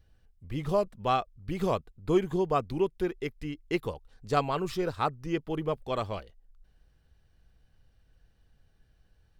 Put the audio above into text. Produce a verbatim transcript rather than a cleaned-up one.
বিঘত বা বিঘত দৈর্ঘ্য বা দূরত্বের একটি একক, যা মানুষের হাত দিয়ে পরিমাপ করা হয়